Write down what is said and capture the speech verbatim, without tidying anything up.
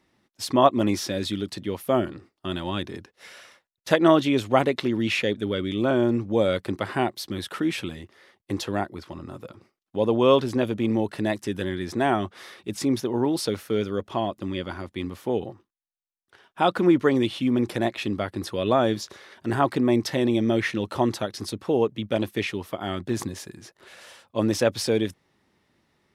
Smart Money says you looked at your phone. I know I did. Technology has radically reshaped the way we learn, work, and perhaps, most crucially, interact with one another. While the world has never been more connected than it is now, it seems that we're also further apart than we ever have been before. How can we bring the human connection back into our lives, and how can maintaining emotional contact and support be beneficial for our businesses? On this episode of